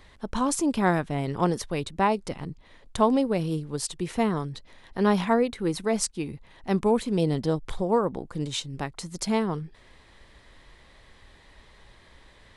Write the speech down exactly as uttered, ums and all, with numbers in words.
A passing caravan on its way to Baghdad told me where he was to be found, and I hurried to his rescue and brought him in a deplorable condition back to the town.